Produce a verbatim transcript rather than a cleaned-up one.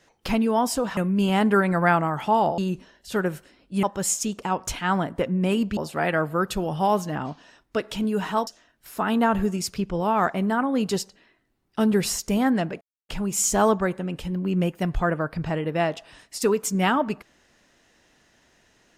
Can you also, you know, meandering around our hall, sort of, you know, help us seek out talent that may be, right, our virtual halls now, but can you help find out who these people are and not only just understand them, but can we celebrate them and can we make them part of our competitive edge? So it's now become